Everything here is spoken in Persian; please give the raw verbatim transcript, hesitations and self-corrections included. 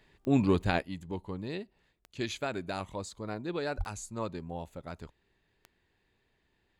اون رو تایید بکنه، کشور درخواست کننده باید اسناد موافقت